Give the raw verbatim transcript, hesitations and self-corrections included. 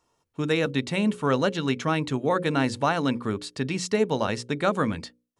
who they have detained for allegedly trying to organize violent groups to destabilize the government.